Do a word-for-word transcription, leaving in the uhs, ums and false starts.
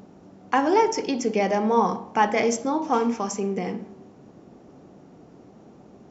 I would like to eat together more but there is no point forcing them